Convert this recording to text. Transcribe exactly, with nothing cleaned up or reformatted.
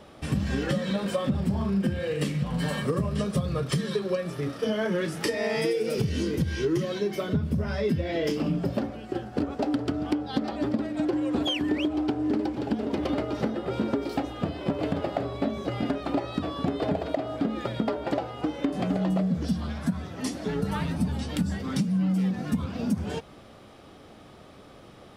Run dance on a Monday, run dance on a Tuesday, Wednesday, Thursday, run it on a Friday.